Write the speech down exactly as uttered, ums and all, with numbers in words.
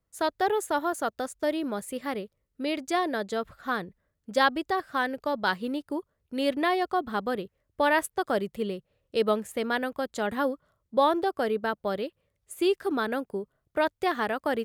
ସତରଶହ ସତସ୍ତରି ମସିହାରେ ମିର୍ଜା ନଜଫ୍ ଖାନ୍ ଜାବିତା ଖାନ୍‌ଙ୍କ ବାହିନୀକୁ ନିର୍ଣ୍ଣାୟକ ଭାବରେ ପରାସ୍ତ କରିଥିଲେ ଏବଂ ସେମାନଙ୍କ ଚଢ଼ାଉ ବନ୍ଦ କରିବା ପରେ ଶିଖ୍‌ମାନଙ୍କୁ ପ୍ରତ୍ୟାହାର କରି